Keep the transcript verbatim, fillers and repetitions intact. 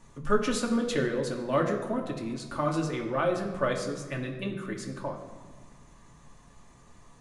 The purchase of materials in larger quantities causes a rise in prices and an increase in cost.